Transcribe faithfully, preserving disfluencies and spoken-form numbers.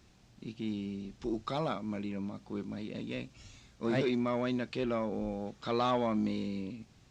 iki puukala malina makoe mai ai ai o i mawaina kela o kalawa me